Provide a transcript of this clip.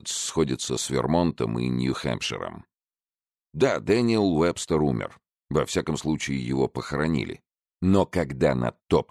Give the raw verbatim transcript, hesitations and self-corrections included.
сходится с Вермонтом и Нью-Хэмпширом. Да, Дэниел Уэбстер умер. Во всяком случае, его похоронили. Но когда над топ